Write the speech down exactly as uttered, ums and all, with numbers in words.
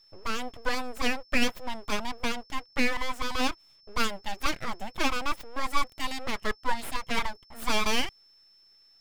Bank बंद जाऊन पाच मिनिटांनी बँकेत पावलं जाल्यार बँकेच्या अधिकाऱ्यानच मजत केली म्हाका पैसे काडूंक. जाणा